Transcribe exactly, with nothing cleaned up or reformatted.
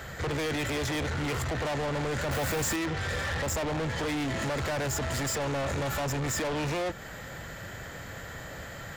perder e reagir e recuperar a bola no meio campo ofensivo. Passava muito por aí marcar essa posição na, na fase inicial do jogo.